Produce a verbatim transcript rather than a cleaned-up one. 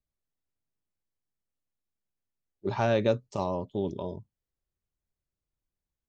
والحاجة جت على طول اه.